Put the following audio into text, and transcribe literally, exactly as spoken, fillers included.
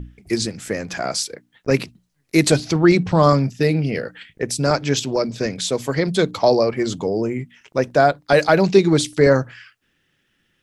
isn't fantastic. Like, it's a three-pronged thing here. It's not just one thing. So for him to call out his goalie like that, I, I don't think it was fair